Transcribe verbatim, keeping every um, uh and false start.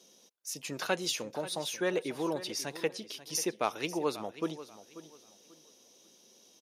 C'est une tradition consensuelle et volontiers syncrétique qui sépare rigoureusement politiquement